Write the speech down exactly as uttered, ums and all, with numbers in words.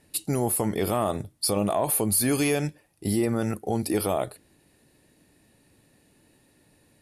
Nicht nur vom Iran, sondern auch von Syrien, Jemen und Irak.